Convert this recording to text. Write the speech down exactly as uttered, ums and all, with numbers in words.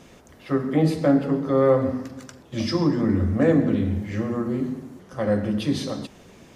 Surprins pentru că juriul, membrii juriului care au decis